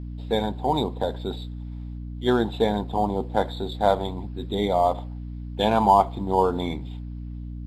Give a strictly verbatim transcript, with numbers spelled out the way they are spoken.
San Antonio, Texas. Here in San Antonio, Texas, having the day off. Then I'm off to New Orleans.